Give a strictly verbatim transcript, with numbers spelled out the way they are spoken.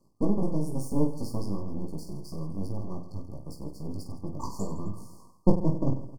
Anybody does the snake just wasn't really interesting, so there's not a lot to talk about this week, so I'm just talking about the silver.